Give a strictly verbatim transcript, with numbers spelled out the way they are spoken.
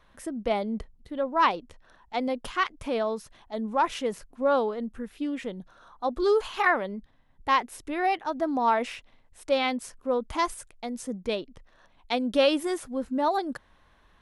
bend to the right, and the cattails and rushes grow in profusion. A blue heron, that spirit of the marsh, stands grotesque and sedate, and gazes with melancholy